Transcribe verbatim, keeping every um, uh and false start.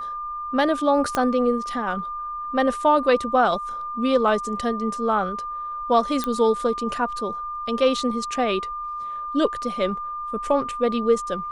Men of long standing in the town, men of far greater wealth, realised and turned into land, while his was all floating capital, engaged in his trade, looked to him for prompt ready wisdom.